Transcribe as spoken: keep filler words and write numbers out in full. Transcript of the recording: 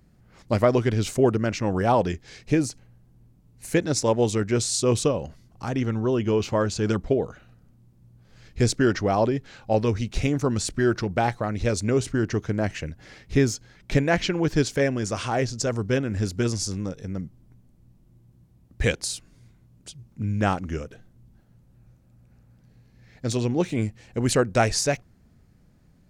Like if I look at his four-dimensional reality, his fitness levels are just so-so. I'd even really go as far as say they're poor. His spirituality, although he came from a spiritual background, he has no spiritual connection. His connection with his family is the highest it's ever been, and his business is in the, in the pits. It's not good. And so as I'm looking and we start dissecting